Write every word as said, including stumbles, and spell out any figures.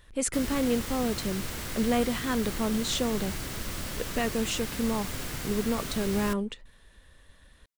His companion followed him and laid a hand upon his shoulder, but Fergus shook him off and would not turn round.